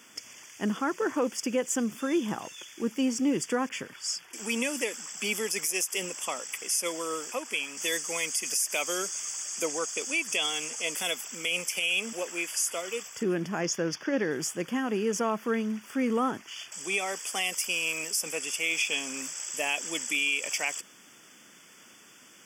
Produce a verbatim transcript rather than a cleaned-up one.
And Harper hopes to get some free help with these new structures. We know that beavers exist in the park, so we're hoping they're going to discover the work that we've done and kind of maintain what we've started. To entice those critters, the county is offering free lunch. We are planting some vegetation that would be attractive.